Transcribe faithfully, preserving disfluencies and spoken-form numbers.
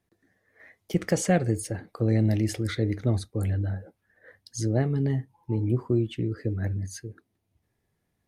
Тітка сердиться, коли я на ліс лише вікном споглядаю, зве мене ненюхаючою химерницею.